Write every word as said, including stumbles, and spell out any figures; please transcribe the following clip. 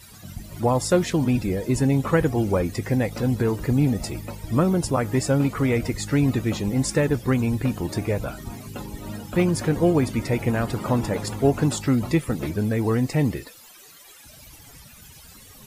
While social media is an incredible way to connect and build community, moments like this only create extreme division instead of bringing people together. Things can always be taken out of context or construed differently than they were intended.